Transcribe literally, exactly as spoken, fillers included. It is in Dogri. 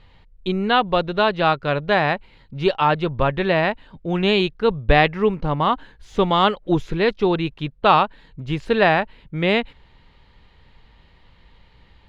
इन्ना बधदा जा करदा ऐ जे अज्ज बडलै उ'नें इक बैड्डरूम थमां समान उसलै चोरी कीता जिसलै में